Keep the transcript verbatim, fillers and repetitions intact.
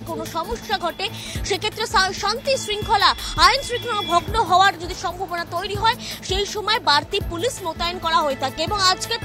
কোনো সমস্যা ঘটে সেক্ষেত্রে শান্তি শৃঙ্খলা আইন শৃঙ্খলা ভগ্ন হওয়ার যদি সম্ভাবনা তৈরি হয় সেই সময় বাড়তি পুলিশ মোতায়েন করা হয়ে থাকে এবং আজকে